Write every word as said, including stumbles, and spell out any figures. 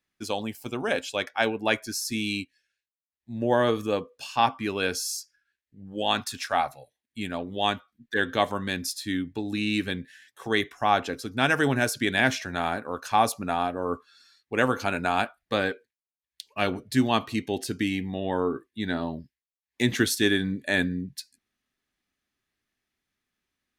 is only for the rich. Like, I would like to see more of the populace want to travel, you know, want their governments to believe and create projects. Like, not everyone has to be an astronaut or a cosmonaut or whatever kind of not, but I do want people to be more, you know, interested in and